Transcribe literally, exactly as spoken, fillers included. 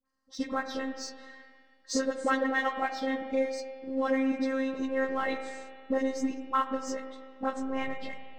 questions. So the fundamental question is, what are you doing in your life that is the opposite of managing?